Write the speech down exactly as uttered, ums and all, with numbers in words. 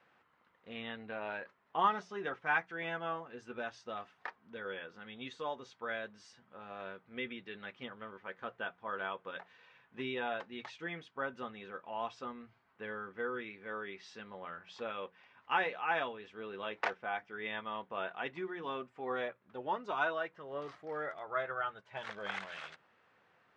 And uh, honestly, their factory ammo is the best stuff there is. I mean, you saw the spreads. Uh, maybe you didn't. I can't remember if I cut that part out, but the uh, the extreme spreads on these are awesome. They're very, very similar. So I, I always really like their factory ammo, but I do reload for it. The ones I like to load for it are right around the ten grain range.